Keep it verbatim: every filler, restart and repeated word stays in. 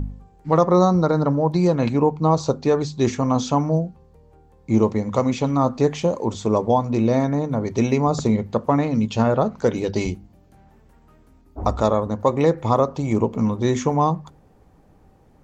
વડાપ્રધાન નરેન્દ્ર મોદી અને યુરોપના સત્યાવીસ દેશોના સમૂહ યુરોપિયન કમિશનના અધ્યક્ષ ઉર્સુલા વોન દી લેયને નવી દિલ્હીમાં સંયુક્તપણે એની જાહેરાત કરી હતી. આ કરારને પગલે ભારતથી યુરોપિયન દેશોમાં